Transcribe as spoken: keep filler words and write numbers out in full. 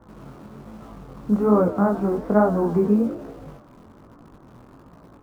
джой а джой сразу убери